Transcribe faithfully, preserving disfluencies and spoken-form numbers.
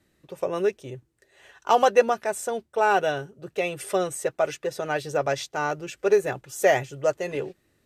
Estou falando aqui. Há uma demarcação clara do que é a infância para os personagens abastados. Por exemplo, Sérgio, do Ateneu.